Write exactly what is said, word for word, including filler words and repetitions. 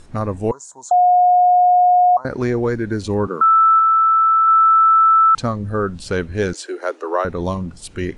Not a voiceless quietly awaited his order. Tongue heard save his who had the right alone to speak.